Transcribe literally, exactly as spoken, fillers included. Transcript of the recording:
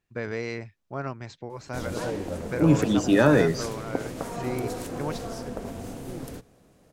bebé, bueno, mi esposa, ¿verdad? Uy, Pero estamos felicidades. esperando una bebé. Sí, y muchas